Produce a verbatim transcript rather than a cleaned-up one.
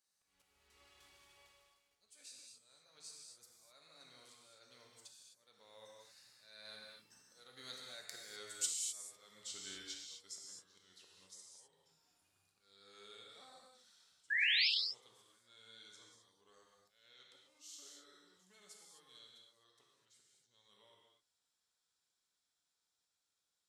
No czuję się dobrze, nawet się trochę wyspałem, mimo że mimo wcześniej pory, bo e, robimy to jak w przyszłym, czyli o tej samej godzinie jutro po nas stawał. E, a czuję się dobrze, hotel fajny, jedzonko na górę. E, to już e, w miarę spokojnie, trochę mieliśmy pochmiany lot.